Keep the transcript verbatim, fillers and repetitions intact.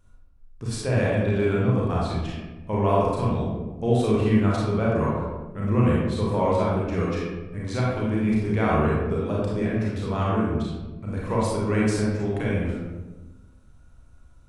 The stair ended in another passage, or rather tunnel, also hewn out of the bedrock, and running, so far as I could judge, exactly beneath the gallery that led to the entrance of our rooms, and across the great central cave.